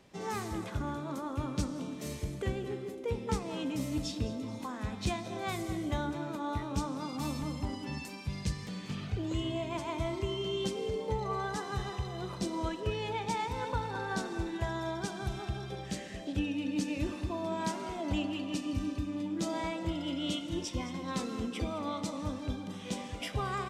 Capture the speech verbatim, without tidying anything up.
岸旁对对爱侣情话展浓，夜里模糊月朦胧，雨花凌乱一江中。